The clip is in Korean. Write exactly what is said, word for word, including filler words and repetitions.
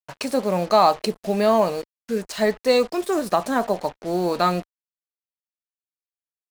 약해서 그런가 이렇게 보면 그 잘 때 꿈속에서 나타날 것 같고 난